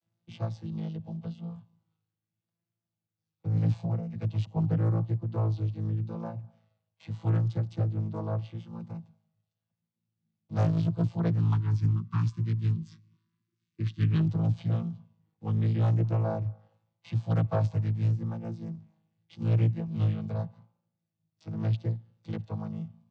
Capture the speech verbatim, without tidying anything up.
șase inele pompezor. Le fură, adică tu-ți cumperi o rochie cu douăzeci de mii de dolari și fură în cercea de un dolar și jumătate. N-ai văzut că fură din magazin paste de dinți. Câștigă într-un film un milion de dolari și fură pasta de dinți din magazin. Și noi râdem, noi un drac. Se numește cleptomanie.